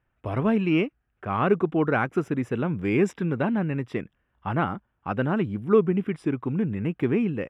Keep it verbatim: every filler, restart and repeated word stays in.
பரவாயில்லையே, காருக்கு போடுற ஆக்சஸரீஸ் எல்லாம் வேஸ்ட்னு தான் நான் நினைச்சேன். ஆனா அதனால இவ்ளோ பெனிஃபிட்ஸ் இருக்கும்னு நினைக்கவே இல்ல.